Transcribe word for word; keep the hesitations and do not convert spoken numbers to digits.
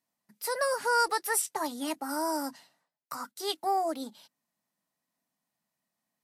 夏の風物詩といえば、かき氷。